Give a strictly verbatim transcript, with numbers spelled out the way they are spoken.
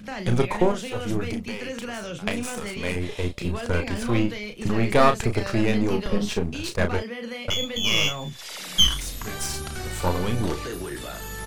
In the course of your debate of the ninth of May eighteen thirty-three, in regard to the triennial pension established, the following would